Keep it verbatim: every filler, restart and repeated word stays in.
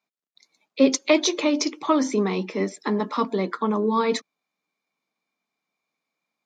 It educated policymakers and the public on a wide